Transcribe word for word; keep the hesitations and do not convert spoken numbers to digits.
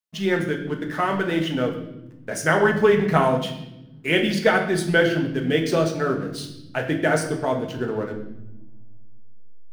G Ms that with the combination of that's not where he played in college, and he's got this measurement that makes us nervous. I think that's the problem that you're going to run into.